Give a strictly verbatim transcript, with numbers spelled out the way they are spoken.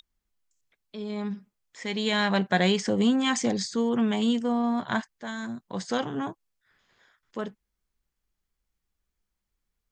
Em, sería Valparaíso, Viña, hacia el sur me he ido hasta Osorno, Puer-